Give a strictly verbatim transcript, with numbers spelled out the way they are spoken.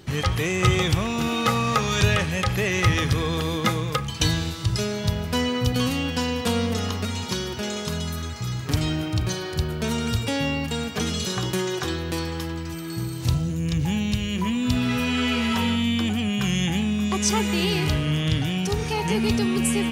रहते हो रहते हो अच्छा देव, तुम कहते हो कि तुम मुझसे